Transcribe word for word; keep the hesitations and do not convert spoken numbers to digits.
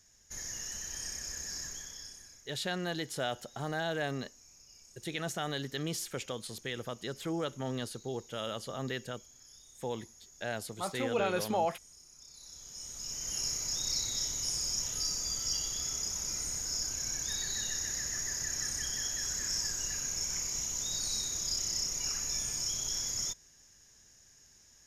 Jag känner lite så att han är en... Jag tycker nästan han är lite missförstådd som spelare, för att jag tror att många supportrar, alltså anledningen till att folk är så frustrerade. Man tror han är smart.